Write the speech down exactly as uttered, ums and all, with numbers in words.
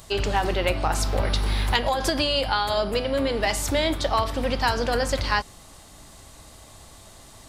to have a direct passport. And also the uh, minimum investment of two hundred fifty thousand dollars it has